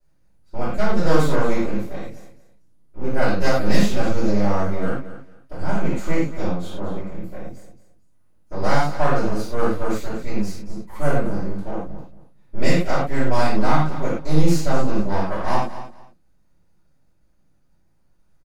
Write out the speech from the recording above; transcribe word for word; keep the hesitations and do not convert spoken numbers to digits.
So when it comes to those who are weak in faith, we've got a definition of who they are here, but how do we treat those who are weak in faith? The last part of this verse, verse thirteen, is incredibly important. Make up your mind not to put any stumbling block or obstacle